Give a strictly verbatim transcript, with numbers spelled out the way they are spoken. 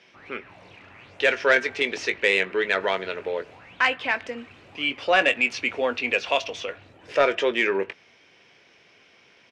Hmm. Get a forensic team to sickbay and bring that Romulan aboard. Aye, Captain. The planet needs to be quarantined as hostile, sir. I thought I told you to report.